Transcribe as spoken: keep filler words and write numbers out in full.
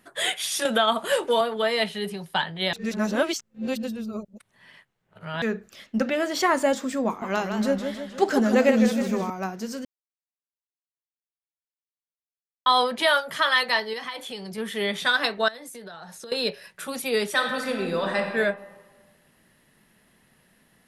是的，我我也是挺烦这样。对对对对对对，就你都别说这下次再出去玩了，你这不可能再跟你一起出去玩了，这这哦，这样看来感觉还挺就是伤害关系的，所以出去像出去旅游还是